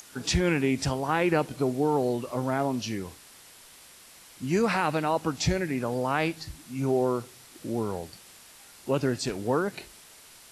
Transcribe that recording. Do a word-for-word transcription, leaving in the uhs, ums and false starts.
opportunity to light up the world around you. You have an opportunity to light your world, whether it's at work,